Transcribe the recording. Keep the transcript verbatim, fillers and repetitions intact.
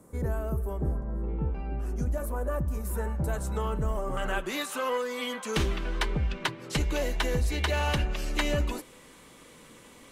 it up for me. You just wanna kiss and touch, no, no. And I be so into you. She quit and she die.